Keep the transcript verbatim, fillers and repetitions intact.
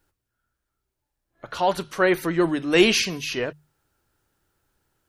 A call to pray for your relationship